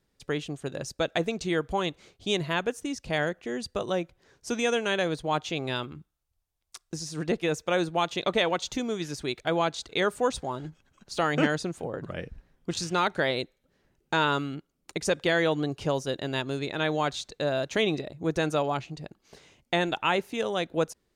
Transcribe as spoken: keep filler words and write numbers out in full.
inspiration for this. But I think to your point, he inhabits these characters, but like, so the other night I was watching, um, this is ridiculous, but I was watching, okay, I watched two movies this week. I watched Air Force One, starring Harrison Ford, right, which is not great, um, except Gary Oldman kills it in that movie. And I watched uh, Training Day with Denzel Washington. And I feel like what's